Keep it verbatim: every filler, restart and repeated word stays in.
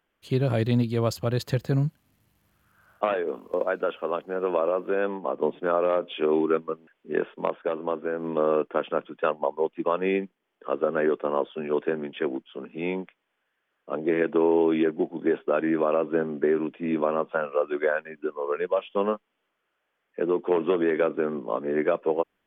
Քիրը հայրենիք եւ ասպարեզ թերթերուն։ Այո, այդ աշխատանքները վարած եմ, ադոնցնի առաջ ուրեմն ես մաս կազմած եմ Դաշնակցության մամլոյ դիվանին հազար նույնսուն յոթանասունյոթ մինչև ութսունհինգ, անգե հետո երկու կուգես տարի վարած եմ Բեյրութի Վանացյան ռադիոգայանի դնորենի պաշտոնը, հետո կորձով եկած եմ Ամերիկա փոխ